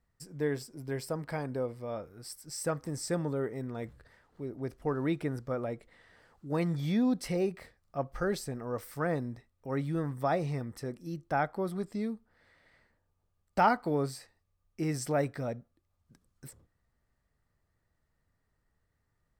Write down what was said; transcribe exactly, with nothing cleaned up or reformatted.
there's there's some kind of uh, something similar in like with, with Puerto Ricans, but like when you take a person or a friend or you invite him to eat tacos with you, tacos is like a